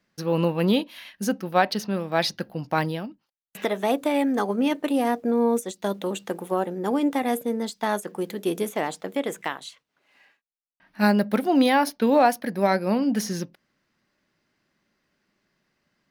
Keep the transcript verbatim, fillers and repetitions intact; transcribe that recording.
развълнувани за това, че сме във вашата компания. Здравейте, много ми е приятно, защото ще говорим много интересни неща, за които Диди сега ще ви разкаже. А, на първо място аз предлагам да се запознаем